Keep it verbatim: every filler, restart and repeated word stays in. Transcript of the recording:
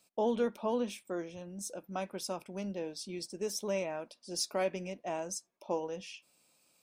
Older Polish versions of Microsoft Windows used this layout, describing it as "Polish".